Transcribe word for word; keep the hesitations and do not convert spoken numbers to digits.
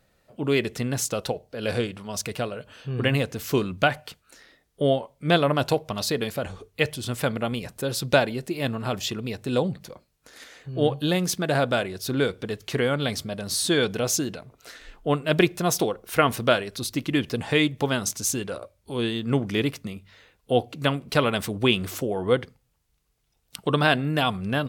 Och då är det till nästa topp, eller höjd vad man ska kalla det. Mm. Och den heter Fullback. Och mellan de här topparna så är det ungefär femtonhundra meter. Så berget är en och en halv kilometer långt, va? Mm. Och längs med det här berget så löper det ett krön längs med den södra sidan. Och när britterna står framför berget så sticker det ut en höjd på vänster sida och i nordlig riktning. Och de kallar den för Wing Forward. Och de här namnen